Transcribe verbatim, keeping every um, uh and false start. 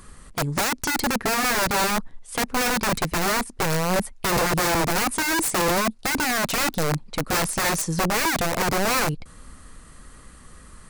and wrapped into the green metal, separated into various bands, and they began dancing and singing, eating and drinking, to Graciosa's wonder and delight.